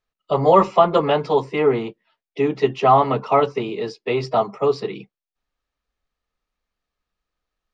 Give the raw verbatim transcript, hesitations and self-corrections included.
A more fundamental theory due to John McCarthy is based on prosody.